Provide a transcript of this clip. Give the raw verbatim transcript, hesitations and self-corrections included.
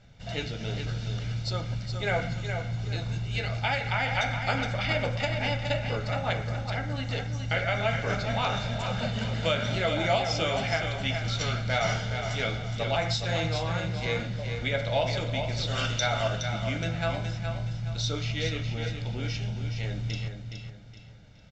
tens of millions. So, you know, you know, you know, I, I, I, I'm the, I have a pet, I have pet birds. I like birds. I really do. I, I like birds a lot. But, you know, we also have to be concerned about, you know, the light staying on, and we have to also be concerned about our the human health associated with pollution and, and